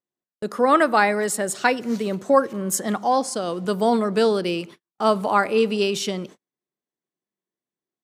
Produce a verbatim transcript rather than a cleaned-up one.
The coronavirus has heightened the importance and also the vulnerability of our aviation